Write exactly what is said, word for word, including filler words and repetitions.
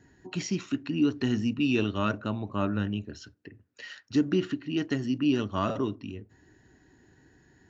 किसी फ़िक्री और तहज़ीबी अलगार का मुकाबला नहीं कर सकते। जब भी फ़िक्री या तहज़ीबी अलगार होती है,